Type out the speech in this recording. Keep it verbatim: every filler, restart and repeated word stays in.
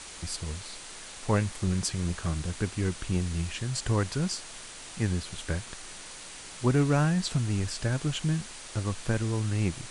source for influencing the conduct of European nations towards us, in this respect, would arise from the establishment of a federal navy.